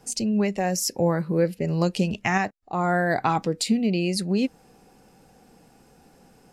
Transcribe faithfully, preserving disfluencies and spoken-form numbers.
investing with us or who have been looking at our opportunities, we've